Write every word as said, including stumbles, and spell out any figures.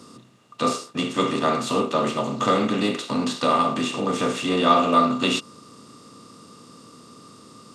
Das liegt wirklich lange zurück, da habe ich noch in Köln gelebt und da habe ich ungefähr vier Jahre lang richtig